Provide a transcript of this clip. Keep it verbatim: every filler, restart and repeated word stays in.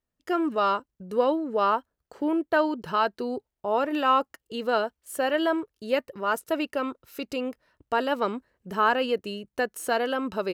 एकं वा द्वौ वा खूंटौ धातु ओरलॉक इव सरलं यत् वास्तविकं फिटिंग् पलवं धारयति तत् सरलं भवेत्।